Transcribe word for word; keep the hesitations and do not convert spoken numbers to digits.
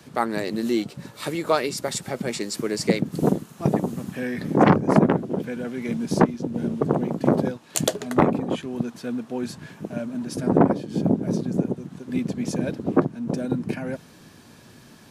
banger in the league. Have you got any special preparations for this game? I think we'll prepare, we prepared every game this season um, with great detail and making sure that um, the boys um, understand the messages, messages that, that, that need to be said and done and carry out.